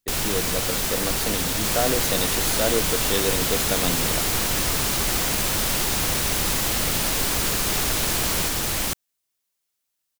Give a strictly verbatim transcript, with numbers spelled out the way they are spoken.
L'obiettivo della trasformazione digitale sia necessario procedere in questa maniera.